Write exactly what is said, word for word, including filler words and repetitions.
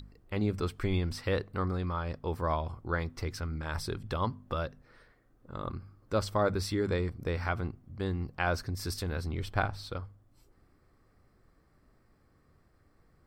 any of those premiums hit, normally my overall rank takes a massive dump, but um, thus far this year, they, they haven't been as consistent as in years past, so...